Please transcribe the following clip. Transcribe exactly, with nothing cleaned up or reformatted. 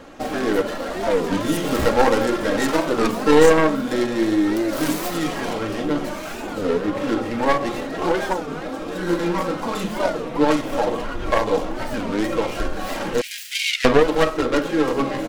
Des livres, notamment la légende de notre père, les vestiges d'origine, euh, depuis le grimoire des Corifores. Le grimoire de Corifores. Corifores, pardon, je vais écorcher. À votre droite, Mathieu Rebu.